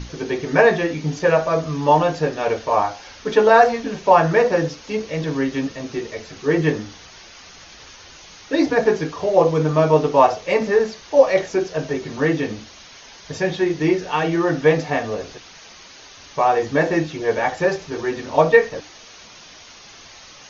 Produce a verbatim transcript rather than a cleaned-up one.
For the Beacon Manager, you can set up a monitor notifier, which allows you to define methods did enter region and did exit region. These methods are called when the mobile device enters or exits a Beacon region. Essentially, these are your event handlers. Via these methods, you have access to the region object